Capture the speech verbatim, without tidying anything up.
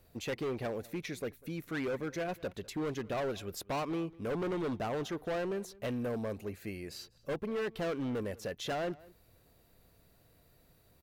Checking account with features like fee-free overdraft up to two hundred dollars with SpotMe, no minimum balance requirements, and no monthly fees. Open your account in minutes at Chime.